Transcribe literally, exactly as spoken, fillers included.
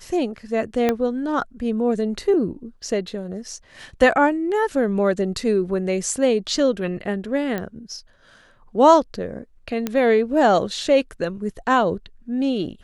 think that there will not be more than two, said Jonas. There are never more than two when they slay children and rams. Walter can very well shake them without me.